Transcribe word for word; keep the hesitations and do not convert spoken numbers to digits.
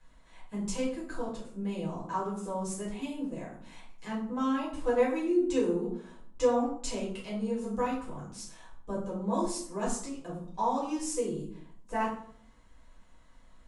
And take a coat of mail out of those that hang there. And mind, whatever you do, don't take any of the bright ones, but the most rusty of all you see, that